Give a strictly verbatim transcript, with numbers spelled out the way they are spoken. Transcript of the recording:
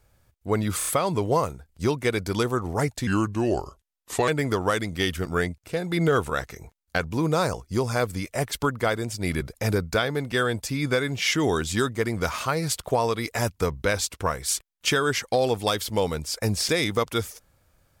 When you've found the one, you'll get it delivered right to your door. Finding the right engagement ring can be nerve-wracking. At Blue Nile, you'll have the expert guidance needed and a diamond guarantee that ensures you're getting the highest quality at the best price. Cherish all of life's moments and save up to... Th-